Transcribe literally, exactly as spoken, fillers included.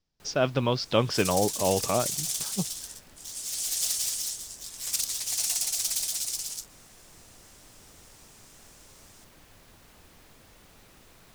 have the most dunks in all all time.